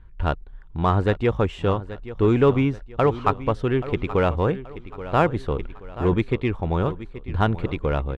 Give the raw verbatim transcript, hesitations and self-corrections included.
অৰ্থাৎ মাহজাতীয় শস্য, তৈলবীজ আৰু শাক-পাচলিৰ খেতি কৰা হয়। তাৰ পিছত ৰবি খেতিৰ সময়ত ধান খেতি কৰা হয়।